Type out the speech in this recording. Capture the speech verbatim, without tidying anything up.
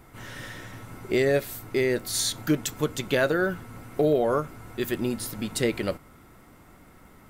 if it's good to put together or if it needs to be taken apart.